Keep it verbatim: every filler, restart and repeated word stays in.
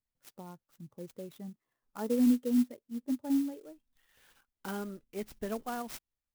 Xbox and PlayStation. Are there any games that you've been playing lately? Um, it's been a while